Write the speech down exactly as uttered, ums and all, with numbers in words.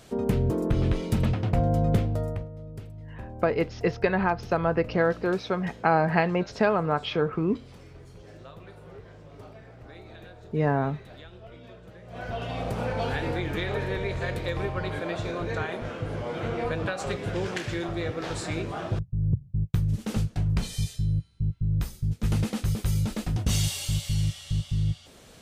But it's it's gonna have some of the characters from uh, Handmaid's Tale. I'm not sure who. Yeah. And we really, really had everybody finishing on time. Fantastic food which you will be able to see.